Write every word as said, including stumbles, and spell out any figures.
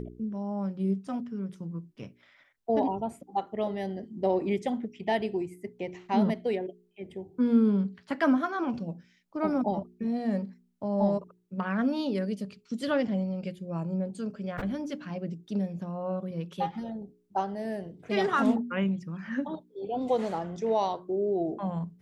한번 일정표를 줘볼게. 근, 어, 알았어. 나 그러면 너 일정표 기다리고 있을게. 응, 다음에 또 연락해줘. 음, 잠깐만 하나만 더. 어, 그러면 어, 너는 어 어. 많이 여기저기 부지런히 다니는 게 좋아? 아니면 좀 그냥 현지 바이브 느끼면서 그냥 이렇게 나는, 나는 그냥 관, 칠한 여행이 좋아? 이런 거는 안 좋아하고, 어.